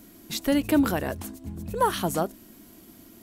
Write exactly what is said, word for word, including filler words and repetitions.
اشتري كم غرض. لاحظت